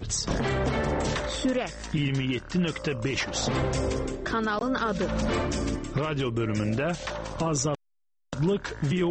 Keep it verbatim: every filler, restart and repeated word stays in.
Sürək iyirmi yeddi nöqtə beş yüz. Kanalın adı. Radyo bölümündə Azadlıq V O